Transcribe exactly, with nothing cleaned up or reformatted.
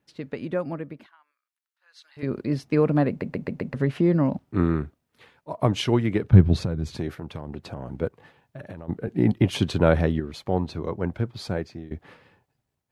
but you don't want to become the person who is the automatic dick, dick, dick, dick every funeral. Mm. I'm sure you get people say this to you from time to time, but and I'm interested to know how you respond to it when people say to you,